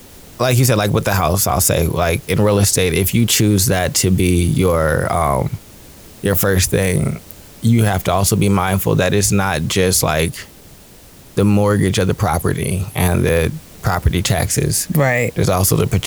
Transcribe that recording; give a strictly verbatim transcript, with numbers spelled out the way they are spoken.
like you said, like with the house, I'll say, like in real estate, if you choose that to be your um, your first thing, you have to also be mindful that it's not just like the mortgage of the property and the property taxes. Right. There's also the